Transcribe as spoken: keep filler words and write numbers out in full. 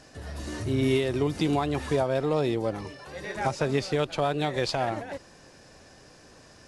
Y el último año fui a verlo y bueno, hace dieciocho años que ya